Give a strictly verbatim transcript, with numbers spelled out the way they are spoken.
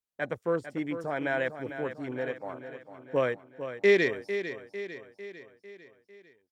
at the first T V timeout after the fourteen minute mark. But it is. It is. It is. It is. It is. It is.